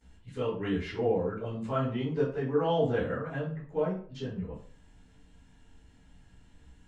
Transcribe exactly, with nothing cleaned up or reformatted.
He felt reassured on finding that they were all there and quite genuine.